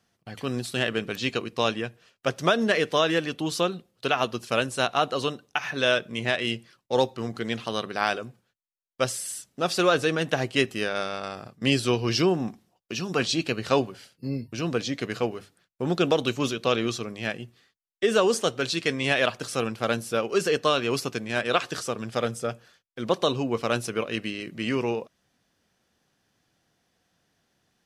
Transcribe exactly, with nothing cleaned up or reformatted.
هيكون نصف نهائي بين بلجيكا وإيطاليا. بتمنى إيطاليا اللي توصل وتلعب ضد فرنسا. هذا أظن أحلى نهائي أوروبي ممكن ينحضر بالعالم. بس نفس الوقت زي ما أنت حكيت يا ميزو هجوم هجوم بلجيكا بيخوف م. هجوم بلجيكا بيخوف. وممكن برضو يفوز إيطاليا ويوصلوا النهائي. إذا وصلت بلجيكا النهائي راح تخسر من فرنسا، وإذا إيطاليا وصلت النهائي راح تخسر من فرنسا. البطل هو فرنسا برأيي بيورو